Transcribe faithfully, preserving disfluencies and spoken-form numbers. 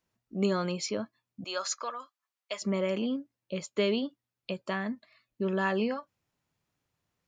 Dionisio, Dioscoro, Esmeralín, Estebi, Etán, Eulalio,